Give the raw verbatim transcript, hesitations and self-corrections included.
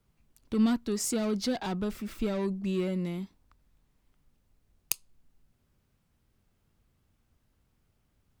Tomatosiawo dze abe fifia wogbi ene.